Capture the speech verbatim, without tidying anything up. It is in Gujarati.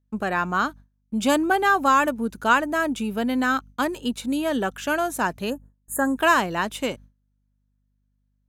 પરંપરામાં, જન્મના વાળ ભૂતકાળના જીવનના અનિચ્છનીય લક્ષણો સાથે સંકળાયેલા છે.